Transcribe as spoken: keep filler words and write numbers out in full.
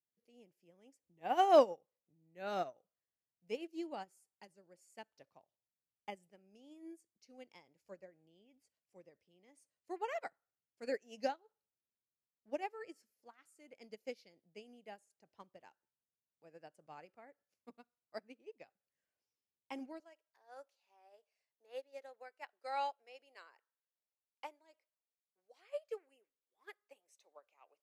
sympathy and feelings? No, no. They view us as a receptacle, as the means to an end for their needs, for their penis, for whatever, for their ego. Whatever is flaccid and deficient, they need us to pump it up, whether that's a body part or the ego. And we're like, okay, maybe it'll work out. Girl, maybe not. And like, why do we want things to work out with